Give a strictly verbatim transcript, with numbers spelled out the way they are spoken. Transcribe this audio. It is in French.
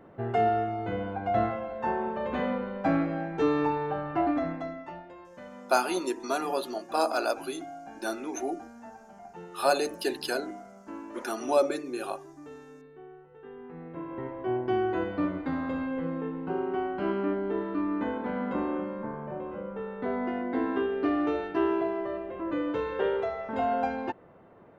Paris n'est malheureusement pas à l'abri d'un nouveau Khaled Kelkal ou d'un Mohamed Merah.